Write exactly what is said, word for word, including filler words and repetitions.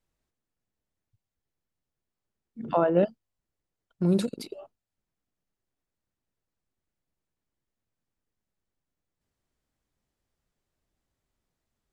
Olha, muito útil.